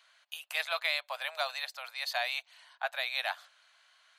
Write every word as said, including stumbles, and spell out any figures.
I què és el que podrem gaudir estos dies ahí a Traiguera?